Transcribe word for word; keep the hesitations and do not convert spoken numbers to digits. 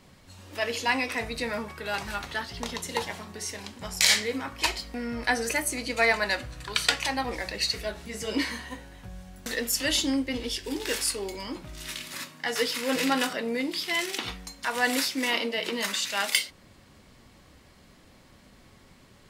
Weil ich lange kein Video mehr hochgeladen habe, dachte ich, mich erzähle euch einfach ein bisschen, was in meinem Leben abgeht. Also das letzte Video war ja meine Brustverkleinerung. Alter, ich stehe gerade wie so ein... Und inzwischen bin ich umgezogen. Also ich wohne immer noch in München, aber nicht mehr in der Innenstadt.